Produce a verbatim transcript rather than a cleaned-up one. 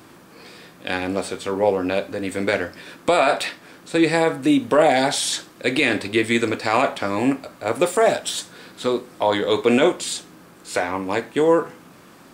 And unless it's a roller nut, then even better. But, so you have the brass, again, to give you the metallic tone of the frets. So all your open notes sound like your